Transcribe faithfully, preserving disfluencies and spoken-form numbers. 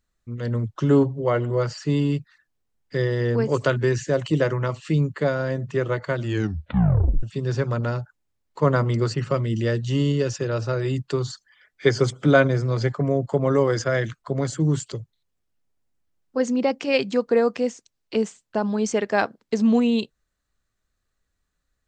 en un club o algo así, eh, o Pues tal vez alquilar una finca en Tierra Caliente el fin de semana con amigos y familia allí, hacer asaditos, esos planes, no sé cómo, cómo lo ves a él, cómo es su gusto. Pues mira que yo creo que es, está muy cerca, es muy